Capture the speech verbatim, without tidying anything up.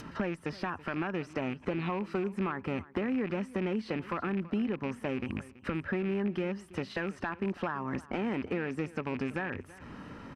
place to shop for Mother's Day than Whole Foods Market. They're your destination for unbeatable savings, from premium gifts to show-stopping flowers and irresistible desserts.